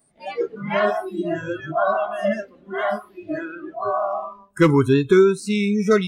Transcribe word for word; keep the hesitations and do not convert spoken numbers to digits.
Que vos êtes si jolie.